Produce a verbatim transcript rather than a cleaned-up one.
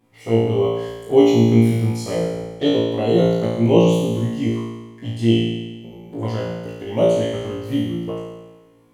Все было очень конфиденциально. Этот проект, как и множество других идей уважаемых предпринимателей, которые двигают